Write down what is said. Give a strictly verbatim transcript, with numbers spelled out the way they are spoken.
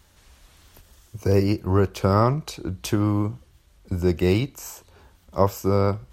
They returned to the gates of the